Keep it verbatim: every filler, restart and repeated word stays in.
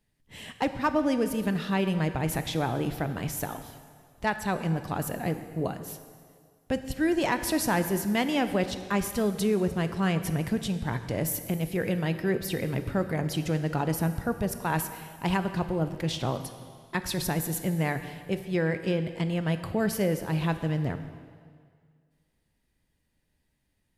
I probably was even hiding my bisexuality from myself. That's how in the closet I was. But through the exercises, many of which I still do with my clients in my coaching practice, and if you're in my groups, you're in my programs, you join the Goddess on Purpose class, I have a couple of the Gestalt exercises in there. If you're in any of my courses, I have them in there.